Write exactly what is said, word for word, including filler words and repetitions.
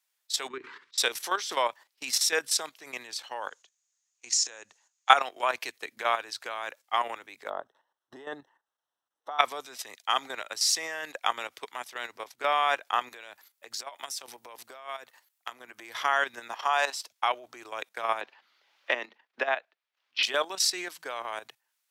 So, we, so first of all, he said something in his heart. He said, I don't like it that God is God. I want to be God. Then five other things. I'm going to ascend. I'm going to put my throne above God. I'm going to exalt myself above God. I'm going to be higher than the highest. I will be like God. And that jealousy of God